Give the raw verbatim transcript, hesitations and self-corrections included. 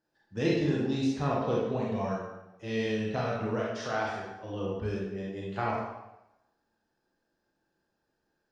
they can at least kind of play point guard and kind of direct traffic a little bit and, and kind of